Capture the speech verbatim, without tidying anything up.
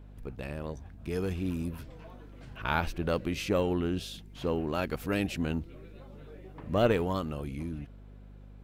But Dan'll give a heave, hoisted up his shoulders, so like a Frenchman, but it wasn't no use.